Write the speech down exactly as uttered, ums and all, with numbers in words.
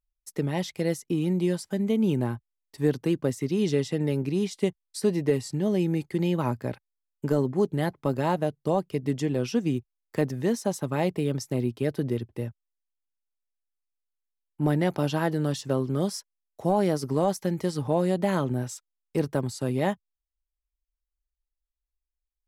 meškeres į Indijos vandenyną, tvirtai pasiryžę šiandien grįžti su didesniu laimikiu nei vakar, galbūt net pagavę tokią didžiulę žuvį, kad visą savaitę jiems nereikėtų dirbti. Mane pažadino švelnus, kojas glostantis Hojo delnas ir tamsoje